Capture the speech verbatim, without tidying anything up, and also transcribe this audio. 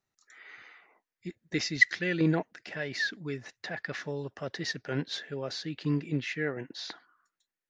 This is clearly not the case with takaful participants who are seeking insurance.